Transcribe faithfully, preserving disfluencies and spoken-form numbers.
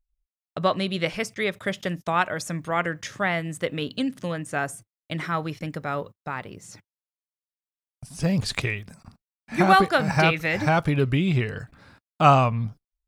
about maybe the history of Christian thought or some broader trends that may influence us in how we think about bodies. Thanks, Kate. You're happy, welcome, ha- David. Happy to be here. Um,